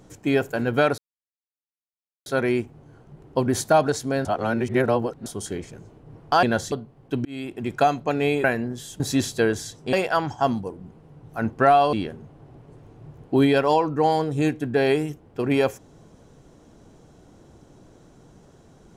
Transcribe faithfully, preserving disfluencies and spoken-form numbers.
fiftieth anniversary of the establishment of the Robot Association. I am to be the company friends and sisters. I am humbled and proud. We are all drawn here today to reaffirm